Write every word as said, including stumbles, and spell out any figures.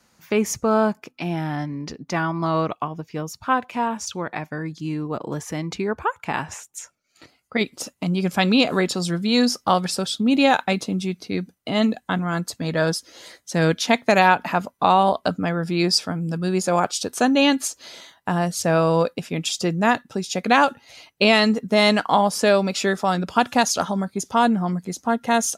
Facebook and download All the Feels podcast wherever you listen to your podcasts. Great. And you can find me at Rachel's Reviews, all over social media, iTunes, YouTube, and on Rotten Tomatoes. So check that out. Have all of my reviews from the movies I watched at Sundance. Uh, so if you're interested in that, please check it out. And then also make sure you're following the podcast at Hallmarkies Pod and Hallmarkies Podcast